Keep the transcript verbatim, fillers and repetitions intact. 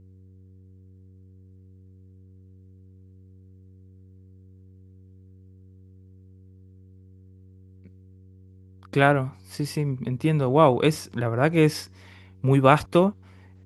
Claro, sí, sí, entiendo. Wow, es la verdad que es muy vasto